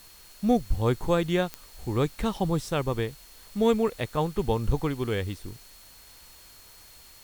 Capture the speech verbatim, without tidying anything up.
মোক ভয় খুৱাই দিয়া সুৰক্ষা সমস্যাৰ বাবে মই মোৰ একাউণ্টটো বন্ধ কৰিবলৈ আহিছোঁ